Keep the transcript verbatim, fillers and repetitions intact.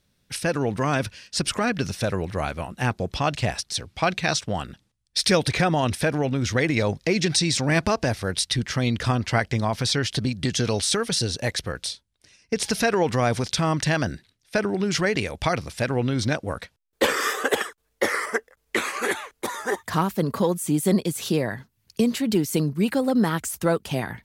Federal Drive. Subscribe to the Federal Drive on Apple Podcasts or Podcast One. Still to come on Federal News Radio, agencies ramp up efforts to train contracting officers to be digital services experts. It's the Federal Drive with Tom Temin. Federal News Radio, part of the Federal News Network. Cough and cold season is here. Introducing Ricola Max Throat Care,